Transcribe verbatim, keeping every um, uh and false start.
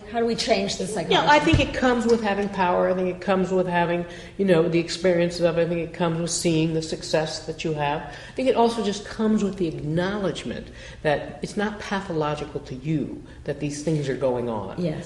How do we change the psychology? Yeah, I think it comes with having power. I think it comes with having, you know, the experiences of it. I think it comes with seeing the success that you have. I think it also just comes with the acknowledgement that it's not pathological to you that these things are going on. Yes.